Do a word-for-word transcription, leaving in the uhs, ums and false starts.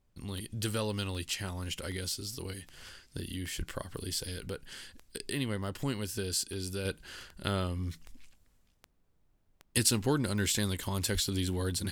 developmentally challenged, I guess is the way that you should properly say it. But anyway, my point with this is that um, it's important to understand the context of these words and